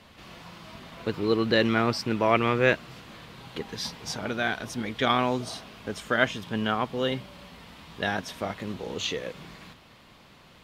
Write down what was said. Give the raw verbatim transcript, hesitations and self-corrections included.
with a little dead mouse in the bottom of it. Get this side of that. That's a McDonald's. That's fresh. It's Monopoly. That's fucking bullshit.